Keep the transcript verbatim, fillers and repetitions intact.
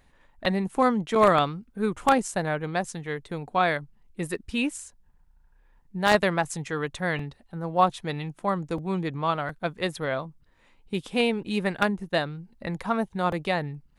and informed Joram, who twice sent out a messenger to inquire, "Is it peace?" Neither messenger returned, and the watchman informed the wounded monarch of Israel, "He came even unto them, and cometh not again.